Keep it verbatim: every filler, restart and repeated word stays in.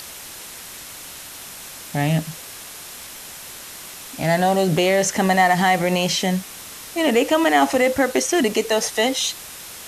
right? And I know those bears coming out of hibernation, you know, they coming out for their purpose too, to get those fish.